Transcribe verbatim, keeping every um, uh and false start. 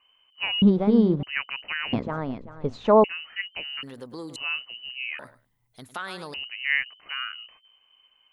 He heaved a giant, his shoulder under the blue jar, and finally